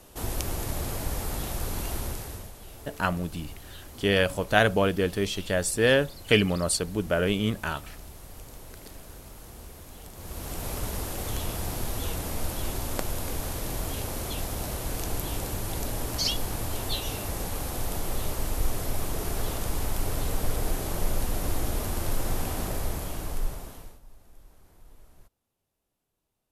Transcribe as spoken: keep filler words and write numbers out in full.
عمودی که خب طرح بال دلتای شکسته خیلی مناسب بود برای این امر.